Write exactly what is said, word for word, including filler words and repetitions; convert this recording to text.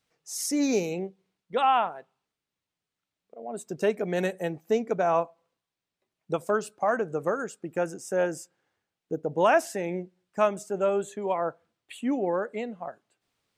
seeing God. I want us to take a minute and think about the first part of the verse, because it says that the blessing comes to those who are pure in heart.